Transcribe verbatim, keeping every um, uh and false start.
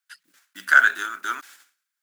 E, cara, eu, eu não